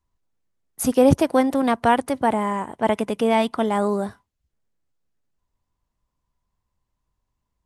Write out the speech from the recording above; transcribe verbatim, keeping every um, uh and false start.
Si querés te cuento una parte para, para que te quede ahí con la duda.